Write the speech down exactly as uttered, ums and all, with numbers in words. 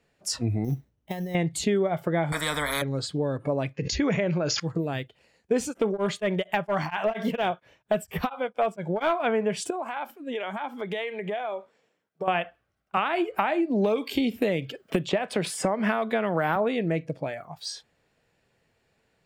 Mm-hmm. And then two, I forgot who the other analysts were, but like the two analysts were like, this is the worst thing to ever have. Like, you know, that's comment felt like, well, I mean, there's still half, you know, half of a game to go. But I, I low key think the Jets are somehow going to rally and make the playoffs.